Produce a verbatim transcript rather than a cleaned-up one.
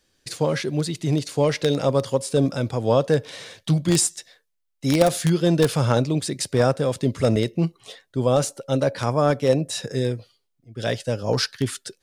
muss ich dich nicht vorstellen, aber trotzdem ein paar Worte. Du bist der führende Verhandlungsexperte auf dem Planeten. Du warst Undercover-Agent äh, im Bereich der Rauschgift,